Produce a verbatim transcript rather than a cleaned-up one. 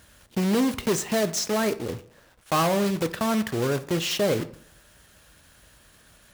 He moved his head slightly, following the contour of this shape.